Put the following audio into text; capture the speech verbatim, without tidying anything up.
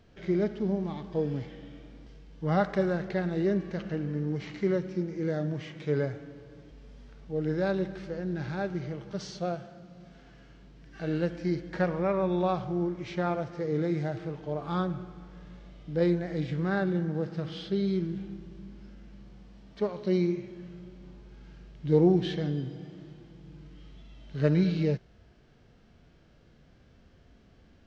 مشكلته مع قومه، وهكذا كان ينتقل من مشكلة إلى مشكلة. ولذلك فإن هذه القصة التي كرر الله الإشارة إليها في القرآن بين إجمال وتفصيل تعطي دروسا غنية